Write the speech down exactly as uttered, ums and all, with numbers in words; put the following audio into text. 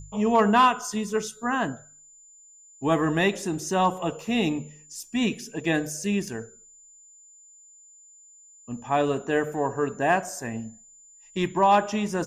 you are not Caesar's friend. Whoever makes himself a king speaks against Caesar." When Pilate therefore heard that saying, he brought Jesus